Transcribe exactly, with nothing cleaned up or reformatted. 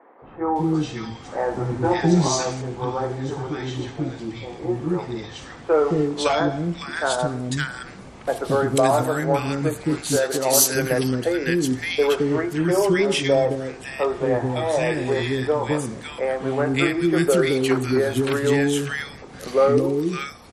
killed as a symbol of his relationship with Israel. So last time, at the very bottom of one sixty-seven on the next page, there were three children that Hosea had with God. And we went through each of those: Jezreel, Lo,